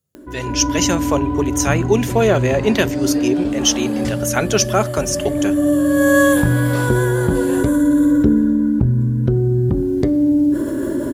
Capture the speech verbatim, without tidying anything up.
Wenn Sprecher von Polizei und Feuerwehr Interviews geben, entstehen interessante Sprachkonstrukte.